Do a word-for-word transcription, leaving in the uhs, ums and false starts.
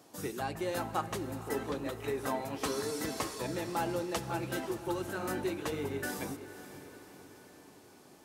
C'est la guerre partout, faut connaître les enjeux. C'est même malhonnête malgré tout, faut s'intégrer.